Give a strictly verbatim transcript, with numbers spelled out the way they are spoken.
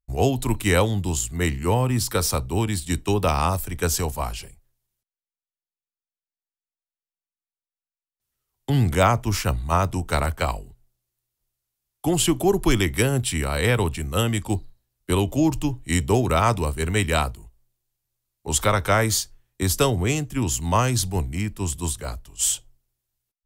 outro que é um dos melhores caçadores de toda a África selvagem. Um gato chamado caracal. Com seu corpo elegante e aerodinâmico, pelo curto e dourado avermelhado, os caracais estão entre os mais bonitos dos gatos.